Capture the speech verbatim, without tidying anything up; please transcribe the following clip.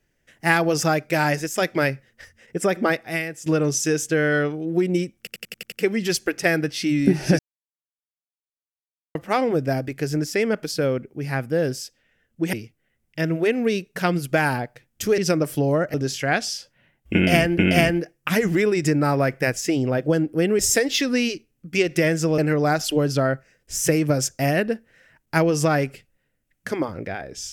Al was like, guys, it's like my, it's like my aunt's little sister. We need, can we just pretend that she, a problem with that, because in the same episode, we have this, we have, and Winry comes back, Twitty's on the floor of distress. Mm-hmm. And, and I really did not like that scene. Like when, when essentially Bea Denzel and her last words are, save us, Ed. I was like, come on, guys.